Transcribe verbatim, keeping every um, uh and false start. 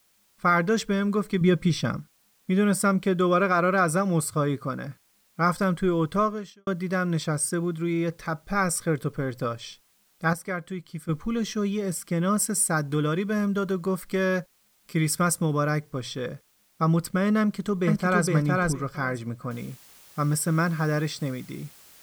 فرداش بهم گفت که بیا پیشم. میدونستم که دوباره قراره ازم عذرخواهی کنه. رفتم توی اتاقش و دیدم نشسته بود روی یه تپه از خرت و پرتاش. دست کرد توی کیف پولش و یه اسکناس صد دلاری بهم داد و گفت که کریسمس مبارک باشه و مطمئنم که تو بهتر از من این پول رو خرج میکنی و مثل من هدرش نمیدی.